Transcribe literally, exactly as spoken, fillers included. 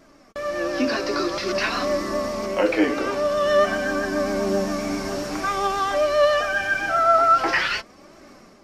You got to go too, Tom. I can't go.